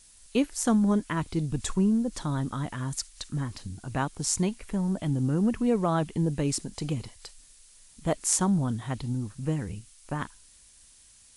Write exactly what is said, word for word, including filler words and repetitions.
If someone acted between the time I asked Matten about the snake film and the moment we arrived in the basement to get it, that someone had to move very fast.